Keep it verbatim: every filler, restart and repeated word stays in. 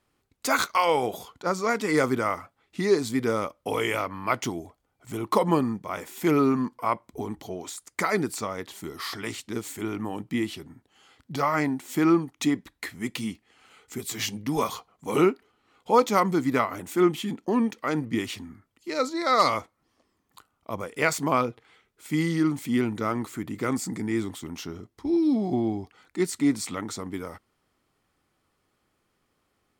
Tag auch, da seid ihr ja wieder. Hier ist wieder euer Matto. Willkommen bei Film ab und Prost. Keine Zeit für schlechte Filme und Bierchen. Dein Filmtipp-Quickie für zwischendurch, wohl? Heute haben wir wieder ein Filmchen und ein Bierchen. Ja, sehr. Aber erstmal vielen, vielen Dank für die ganzen Genesungswünsche. Puh, jetzt geht es langsam wieder.